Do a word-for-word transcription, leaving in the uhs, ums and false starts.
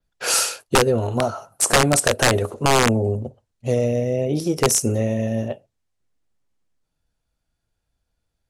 いや、でもまあ、使いますか、体力。うん。ええ、いいですね。